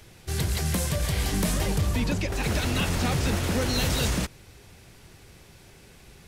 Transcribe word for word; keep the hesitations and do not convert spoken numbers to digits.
He does get tagged down. That's Thompson, relentless.